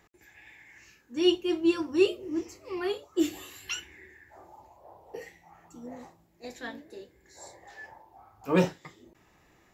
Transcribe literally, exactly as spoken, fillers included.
They can be a week with me. It's one takes. Okay.